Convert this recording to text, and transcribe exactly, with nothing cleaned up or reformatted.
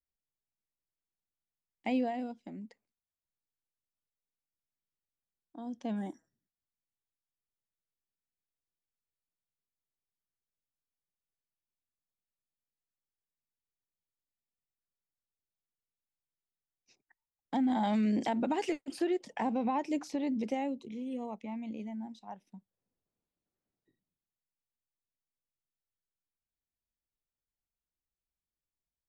ايوه ايوه فهمت. اه تمام. انا ببعت لك صورة ببعت لك صورة بتاعي وتقولي لي هو بيعمل ايه، لان انا مش عارفة.